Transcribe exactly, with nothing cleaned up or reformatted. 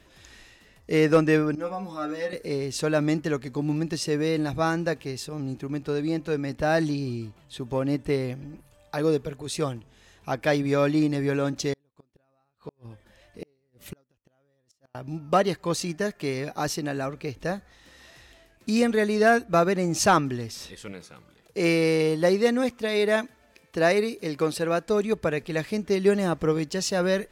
Eh, donde no vamos a ver eh, solamente lo que comúnmente se ve en las bandas, que son instrumentos de viento, de metal y, suponete, algo de percusión. Acá hay violines, violonchelos, contrabajos, eh, flautas traversas, varias cositas que hacen a la orquesta. Y en realidad va a haber ensambles. Es un ensamble. Eh, la idea nuestra era traer el conservatorio para que la gente de Leones aprovechase a ver